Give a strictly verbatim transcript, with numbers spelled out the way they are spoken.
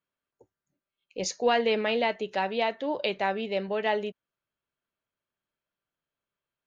Eskualde mailatik abiatu eta bi denboralditan jokatu zituen.